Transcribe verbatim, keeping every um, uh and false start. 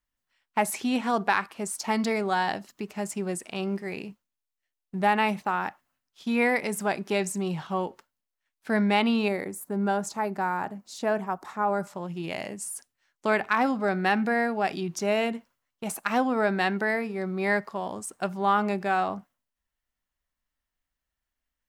Has he held back his tender love because he was angry? Then I thought, here is what gives me hope. For many years, the Most High God showed how powerful he is. Lord, I will remember what you did. Yes, I will remember your miracles of long ago.